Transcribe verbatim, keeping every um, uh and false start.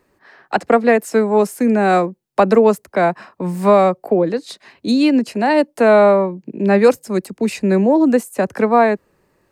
отправляет своего сына-подростка в колледж и начинает э, наверстывать упущенную молодость, открывает